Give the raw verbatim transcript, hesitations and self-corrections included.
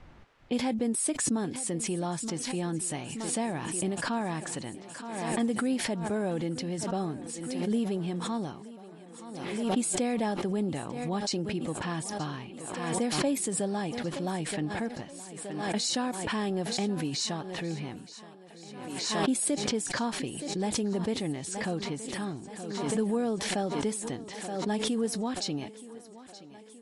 It had been six months since he lost his fiancée, Sarah, in a car accident, and the grief had burrowed into his bones, leaving him hollow. He stared out the window, watching people pass by, their faces alight with life and purpose. A sharp pang of envy shot through him. He sipped his coffee, letting the bitterness coat his tongue. The world felt distant, like he was watching it.